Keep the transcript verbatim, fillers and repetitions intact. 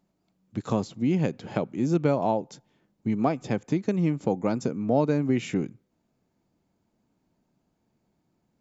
because we had to help Isabelle out, we might have taken him for granted more than we should